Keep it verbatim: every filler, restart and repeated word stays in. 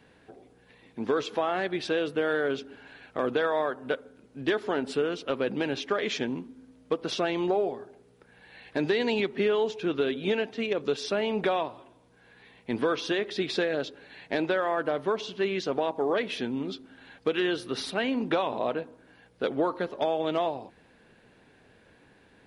In verse five, he says there is, or there are d- differences of administration, but the same Lord. And then he appeals to the unity of the same God. In verse six, he says, and there are diversities of operations, but it is the same God that worketh all in all.